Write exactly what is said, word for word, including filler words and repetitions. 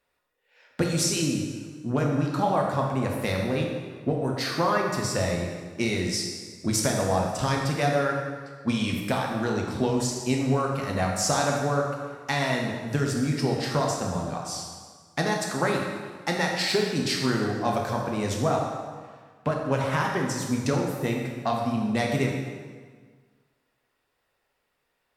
But you see, when we call our company a family, what we're trying to say is we spend a lot of time together, we've gotten really close in work and outside of work, and there's mutual trust among us. And that's great, and that should be true of a company as well. But what happens is we don't think of the negative